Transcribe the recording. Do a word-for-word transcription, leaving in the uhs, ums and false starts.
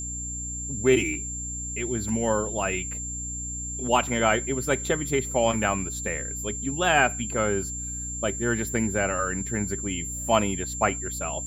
witty. It was more like watching a guy. It was like Chevy Chase falling down the stairs. Like, you laugh because like there are just things that are intrinsically funny despite yourself.